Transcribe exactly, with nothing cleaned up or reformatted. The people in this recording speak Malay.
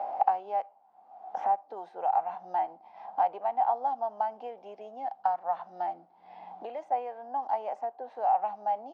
ayat satu surah Ar-Rahman, ha, di mana Allah memanggil dirinya Ar-Rahman. Bila saya renung ayat satu surah Ar-Rahman ni,